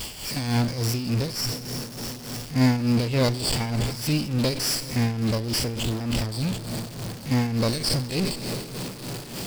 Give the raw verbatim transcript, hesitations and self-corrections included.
and z-index, and here I just have z-index and I will set it to one thousand, and let's update.